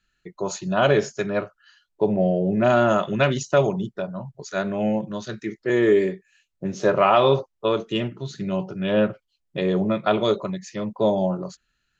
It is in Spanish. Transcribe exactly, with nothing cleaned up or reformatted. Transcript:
que cocinar es tener como una, una vista bonita, ¿no? O sea, no, no sentirte encerrado todo el tiempo, sino tener eh, una- algo de conexión con los